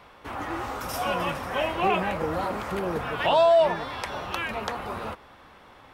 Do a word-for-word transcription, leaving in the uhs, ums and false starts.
We have a lot of tools. Oh!